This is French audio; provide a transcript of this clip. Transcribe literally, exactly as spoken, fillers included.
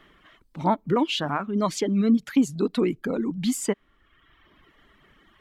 Blanchard, une ancienne monitrice d'auto-école au Bicêtre.